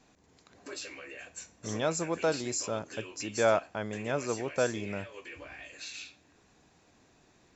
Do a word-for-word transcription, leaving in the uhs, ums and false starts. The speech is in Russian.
Меня зовут Алиса, от тебя, а меня зовут Алина.